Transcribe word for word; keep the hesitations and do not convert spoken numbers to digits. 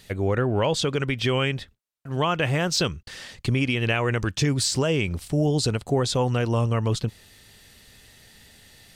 Order. We're also going to be joined by Rhonda Hansome, comedian in hour number two, Slaying Fools, and of course, all night long, our most